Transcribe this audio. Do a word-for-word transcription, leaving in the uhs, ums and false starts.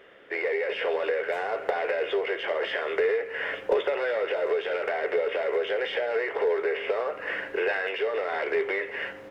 دیگری از شمال غرب بعد از ظهر چهارشنبه استان‌های آذربایجان غربی، آذربایجان شرقی، کردستان، زنجان و اردبیل